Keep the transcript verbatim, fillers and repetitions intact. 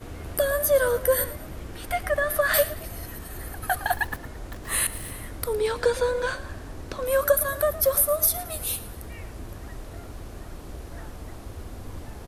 炭治郎くん見てください富岡さんが富岡さんが女装趣味に